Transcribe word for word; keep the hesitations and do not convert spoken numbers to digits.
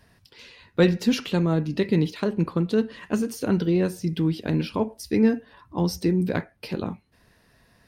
Weil die Tischklammer die Decke nicht halten konnte, ersetzte Andreas sie durch eine Schraubzwinge aus dem Werkkeller.